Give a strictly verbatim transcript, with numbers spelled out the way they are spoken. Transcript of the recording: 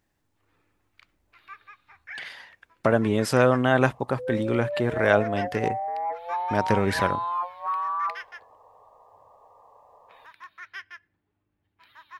Para mí esa es una de las pocas películas que realmente me aterrorizaron.